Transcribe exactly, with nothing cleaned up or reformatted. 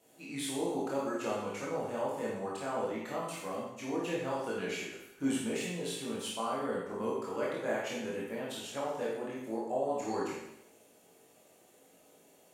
East local coverage on maternal health and mortality comes from Georgia Health Initiative, whose mission is to inspire and promote collective action that advances health equity for all Georgians.